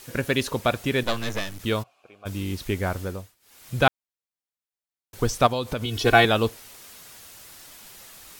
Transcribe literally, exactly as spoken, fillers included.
Preferisco partire da un esempio prima di spiegarvelo. Da questa volta vincerai la lotteria.